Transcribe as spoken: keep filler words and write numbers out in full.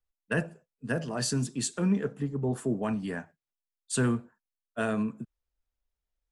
that, that license is only applicable for one year. So um,